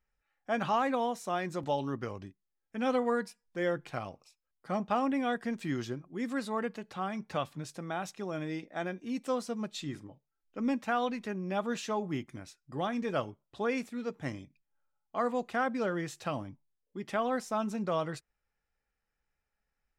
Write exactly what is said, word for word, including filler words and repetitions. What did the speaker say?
and hide all signs of vulnerability. In other words, they are callous. Compounding our confusion, we've resorted to tying toughness to masculinity and an ethos of machismo, the mentality to never show weakness, grind it out, play through the pain. Our vocabulary is telling. We tell our sons and daughters